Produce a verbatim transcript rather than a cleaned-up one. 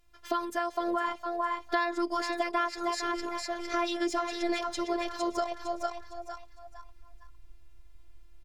放在房外，房外。但如果是在大城市，他一个小时之内就会逃走，逃走，逃走。